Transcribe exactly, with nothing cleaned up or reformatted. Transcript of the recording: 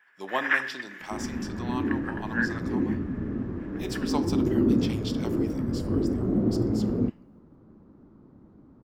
The one mentioned in passing to Delandro while Anna was in a coma? Its results had apparently changed everything as far as the army was concerned.